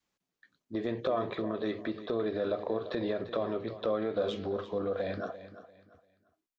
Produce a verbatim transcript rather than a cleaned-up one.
Diventò anche uno dei pittori della corte di Antonio Vittorio d'Asburgo-Lorena.